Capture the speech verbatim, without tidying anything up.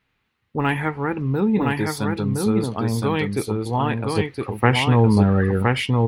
When I have read a million of these sentences, I am going to apply as a professional narrator. Professional